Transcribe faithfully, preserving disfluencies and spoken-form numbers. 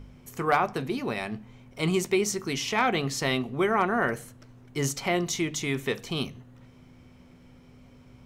throughout the V LAN, and he's basically shouting saying, where on earth is ten dot two dot two dot fifteen?